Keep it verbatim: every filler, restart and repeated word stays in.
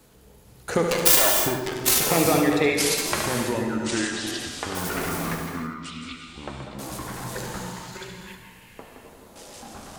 Cook. Depends on your taste. Depends on your taste.